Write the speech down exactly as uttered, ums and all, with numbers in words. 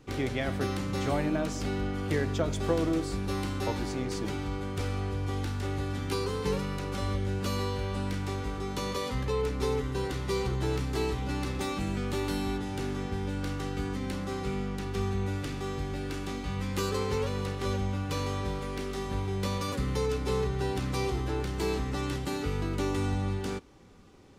Thank you again for joining us here at Chuck's Produce. Hope to see you soon.